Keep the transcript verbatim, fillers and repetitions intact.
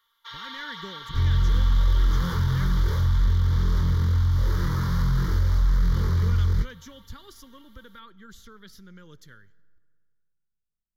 Binary golds. We got Joel. I'm good, I'm good. Joel, tell us a little bit about your service in the military.